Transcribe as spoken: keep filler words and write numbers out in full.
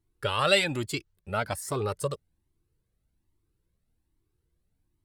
కాలేయం రుచి నాకస్సలు నచ్చదు.